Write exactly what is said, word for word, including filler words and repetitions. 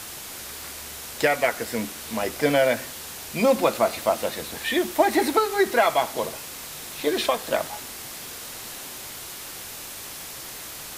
chiar dacă sunt mai tânără, nu pot face față acestor. Și faceți-vă voi treaba acolo. Și ele își fac treaba.